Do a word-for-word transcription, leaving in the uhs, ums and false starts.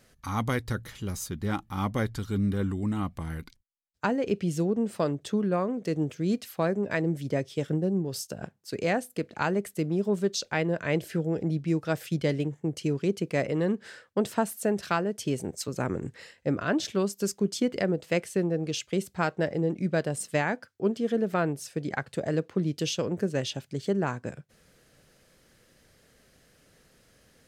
Arbeiterklasse, der Arbeiterin, der Lohnarbeit. Alle Episoden von Too Long Didn't Read folgen einem wiederkehrenden Muster. Zuerst gibt Alex Demirovic eine Einführung in die Biografie der linken TheoretikerInnen und fasst zentrale Thesen zusammen. Im Anschluss diskutiert er mit wechselnden GesprächspartnerInnen über das Werk und die Relevanz für die aktuelle politische und gesellschaftliche Lage.